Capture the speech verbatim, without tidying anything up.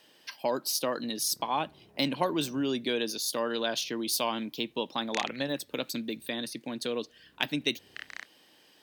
Hart start in his spot. And Hart was really good as a starter last year. We saw him capable of playing a lot of minutes, put up some big fantasy point totals. I think that